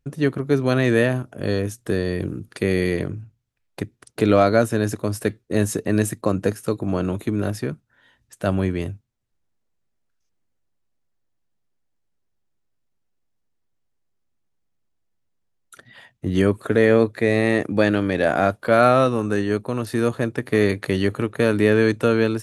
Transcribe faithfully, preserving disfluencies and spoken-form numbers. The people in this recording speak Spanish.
Yo creo que es buena idea, este, que, que, que lo hagas en ese, conste- en ese en ese contexto como en un gimnasio. Está muy bien. Yo creo que, bueno, mira, acá donde yo he conocido gente que, que yo creo que al día de hoy todavía les